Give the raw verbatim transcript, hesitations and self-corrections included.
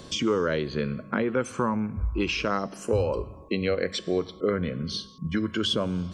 issue arising either from a sharp fall in your export earnings due to some